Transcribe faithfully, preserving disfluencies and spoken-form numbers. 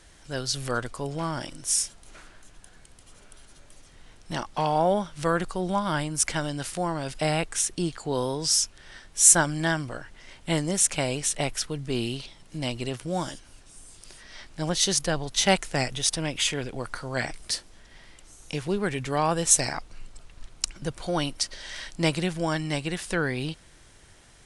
those vertical lines. Now all vertical lines come in the form of x equals some number. And in this case, x would be negative one. Now let's just double check that just to make sure that we're correct. If we were to draw this out, the point negative one, negative three